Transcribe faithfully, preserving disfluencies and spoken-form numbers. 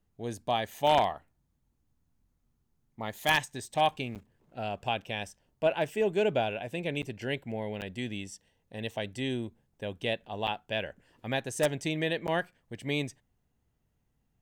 was by far my fastest talking uh, podcast, but I feel good about it. I think I need to drink more when I do these, and if I do, they'll get a lot better. I'm at the seventeen minute mark, which means